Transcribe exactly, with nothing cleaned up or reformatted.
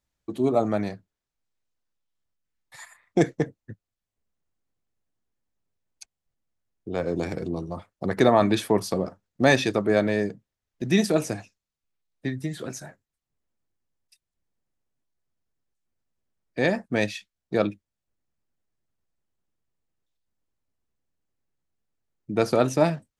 بتقول المانيا. لا اله الا الله، انا كده ما عنديش فرصة بقى. ماشي طب يعني اديني سؤال سهل، اديني سؤال سهل. ايه ماشي يلا. ده سؤال سهل.